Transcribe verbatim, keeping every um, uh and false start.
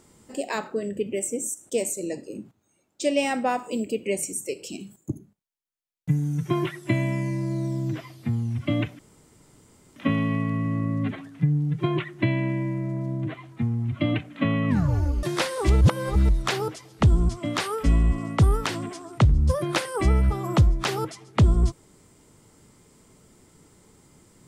कि आपको इनकी ड्रेसेस कैसे लगे। चलें अब आप इनकी ड्रेसेस देखें।